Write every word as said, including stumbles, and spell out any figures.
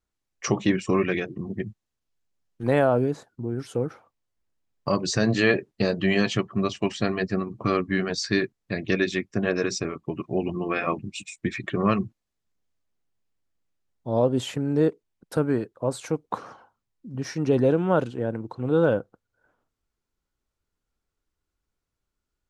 Çok iyi bir soruyla geldim bugün. Ne abi? Buyur sor. Abi sence yani dünya çapında sosyal medyanın bu kadar büyümesi yani gelecekte nelere sebep olur? Olumlu veya olumsuz bir fikrin var mı? Abi şimdi tabii az çok düşüncelerim var yani bu konuda da